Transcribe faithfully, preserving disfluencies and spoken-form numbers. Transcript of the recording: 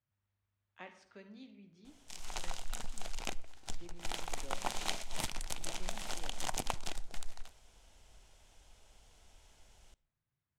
Asconi lui dit qu'il serait stupide d'éliminer d'or. Il est vérifié.